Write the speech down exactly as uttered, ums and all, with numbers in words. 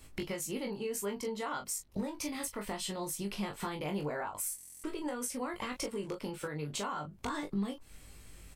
Because you didn't use LinkedIn Jobs. LinkedIn has professionals you can't find anywhere else, including those who aren't actively looking for a new job, but might